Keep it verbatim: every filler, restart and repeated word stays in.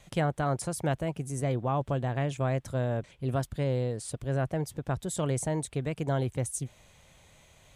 qui entendent ça ce matin, qui disent « Hey, wow, Paul Darèche va être... Euh, il va se, pré- se présenter un petit peu partout sur les scènes du Québec et dans les festivals. »